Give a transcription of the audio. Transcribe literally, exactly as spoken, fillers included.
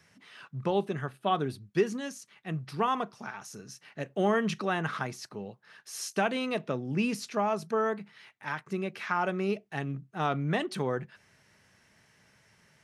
Both in her father's business and drama classes at Orange Glen High School, studying at the Lee Strasberg Acting Academy, and uh, mentored